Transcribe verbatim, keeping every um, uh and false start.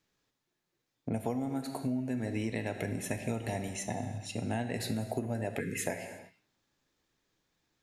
La forma más común de medir el aprendizaje organizacional es una curva de aprendizaje.